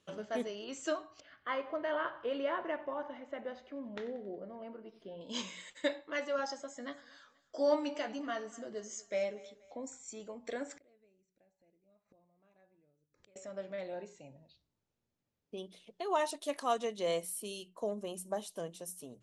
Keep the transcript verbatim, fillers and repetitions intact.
Ela foi fazer isso. Aí quando ela, ele abre a porta, recebe acho que um murro. Eu não lembro de quem. Mas eu acho essa cena cômica demais. Assim, meu Deus, espero que consigam transcrever isso pra série de uma forma maravilhosa. Porque essa é uma das melhores cenas. Sim. Eu acho que a Cláudia Jesse convence bastante, assim.